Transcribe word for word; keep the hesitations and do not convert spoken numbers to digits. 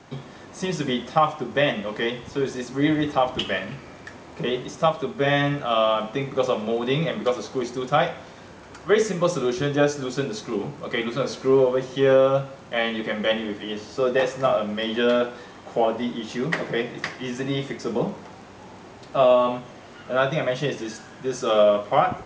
seems to be tough to bend. Okay, so it's, it's really, really tough to bend. Okay, it's tough to bend, uh, I think because of molding and because the screw is too tight. Very simple solution, just loosen the screw. Okay, loosen the screw over here and you can bend it with ease. So that's not a major quality issue. Okay, it's easily fixable. Um, another thing I mentioned is this, this uh, part.